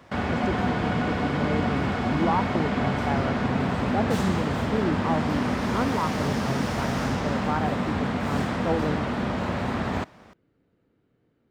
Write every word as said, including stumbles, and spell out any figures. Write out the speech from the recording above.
lawfully owned firearms. That doesn't even include all the unlawfully owned firearms that are bought out of people's stolen